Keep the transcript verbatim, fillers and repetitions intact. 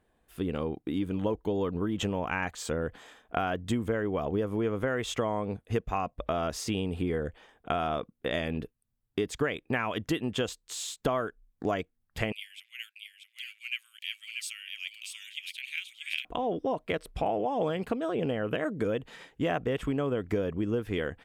you know, even local and regional acts are uh, do very well. We have we have a very strong hip hop uh, scene here, uh, and it's great. Now, it didn't just start like ten years or whatever. Oh, look, it's Paul Wall and Chamillionaire. They're good. Yeah, bitch, we know they're good. We live here.